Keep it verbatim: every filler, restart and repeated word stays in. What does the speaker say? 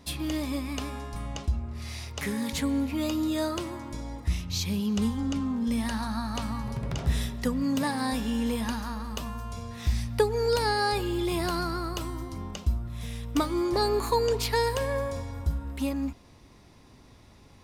觉，各种缘由谁明了？冬来了，冬来了，茫茫红尘变。